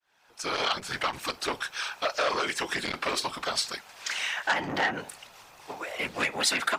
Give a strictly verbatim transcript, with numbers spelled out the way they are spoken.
Uh, Anthony Bamford took, uh, although he took it in a personal capacity. And um, it was with